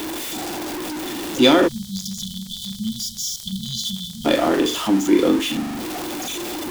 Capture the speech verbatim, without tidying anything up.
The art by artist Humphrey Ocean.